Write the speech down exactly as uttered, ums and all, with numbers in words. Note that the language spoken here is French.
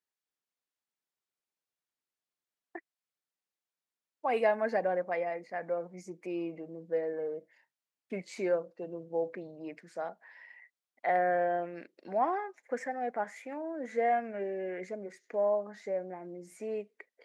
Moi également, j'adore les voyages, j'adore visiter de nouvelles, heu, cultures, de nouveaux pays et tout ça. Hem, moi, concernant mes passions, j'aime, heu, j'aime le sport, j'aime la musique.